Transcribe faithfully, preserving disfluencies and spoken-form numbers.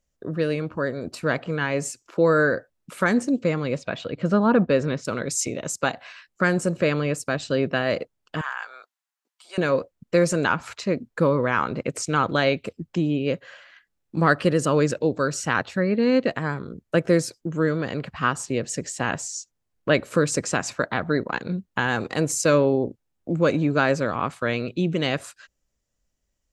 really important to recognize for friends and family, especially because a lot of business owners see this, but friends and family, especially, that, um, you know, there's enough to go around. It's not like the market is always oversaturated. Um, like there's room and capacity of success, like for success for everyone. Um, and so what you guys are offering, even if